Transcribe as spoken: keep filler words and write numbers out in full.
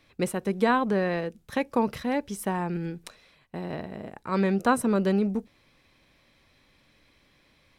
mais ça te garde euh, très concret, puis ça... Euh, en même temps, ça m'a donné beaucoup...